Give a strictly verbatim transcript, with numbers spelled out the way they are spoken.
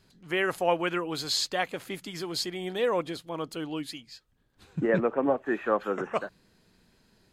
verify whether it was a stack of fifties that was sitting in there or just one or two loosies. Yeah, look, I'm not too sure if it was a stack.